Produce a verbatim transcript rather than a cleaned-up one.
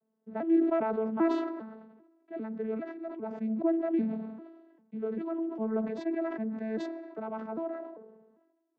Da mil parados más. El anterior los cincuenta mil. Y lo digo por lo que sé que la gente es trabajadora.